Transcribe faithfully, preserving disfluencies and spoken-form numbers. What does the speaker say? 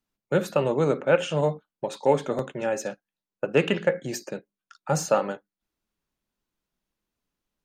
Ми встановили першого московського князя та декілька істин, а саме: